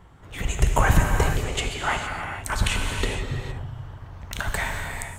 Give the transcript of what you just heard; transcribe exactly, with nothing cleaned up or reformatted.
You need the Griffin thing, you and Jiggy, right? That's what you need to do. Okay.